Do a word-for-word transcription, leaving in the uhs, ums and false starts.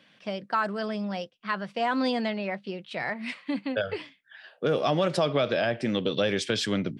could, God willing, like have a family in the near future. Yeah. Well, I want to talk about the acting a little bit later, especially when the